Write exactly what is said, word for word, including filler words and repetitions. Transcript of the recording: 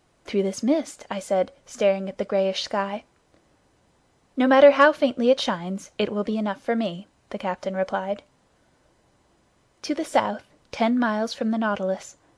"Through this mist," I said, staring at the grayish sky. "No matter how faintly it shines, it will be enough for me," the captain replied. To the south, ten miles from the Nautilus,